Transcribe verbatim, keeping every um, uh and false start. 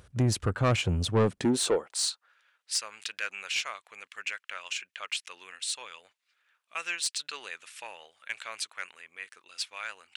These precautions were of two sorts, some to deaden the shock when the projectile should touch the lunar soil, others to delay the fall and consequently make it less violent.